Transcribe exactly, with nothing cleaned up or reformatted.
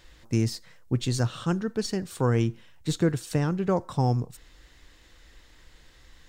this, which is one hundred percent free. Just go to foundr dot com